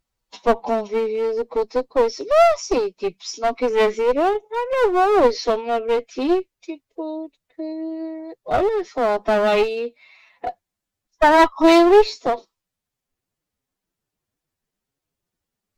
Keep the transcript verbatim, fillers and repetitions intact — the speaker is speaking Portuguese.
para convívio do que outra coisa. Mas assim, tipo, se não quiseres ir, não, não vou, eu só me lembro a ti, tipo, que, olha, só estava aí, estava a correr a lista.